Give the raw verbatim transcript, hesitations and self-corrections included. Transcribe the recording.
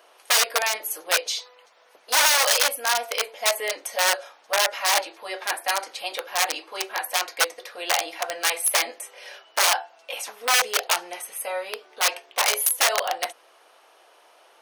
fragrance, which, you know, it is nice, it is pleasant to wear a pad, you pull your pants down to change your pad, or you pull your pants down to go to the toilet and you have a nice scent, but it's really unnecessary. Like, that is so unnecessary.